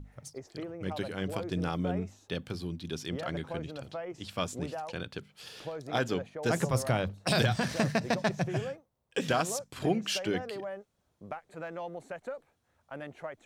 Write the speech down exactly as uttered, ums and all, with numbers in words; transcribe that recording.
Genau. Merkt euch einfach den Namen der Person, die das eben angekündigt hat. Ich war es nicht, kleiner Tipp. Also, das, danke Pascal. Ja. Das Prunkstück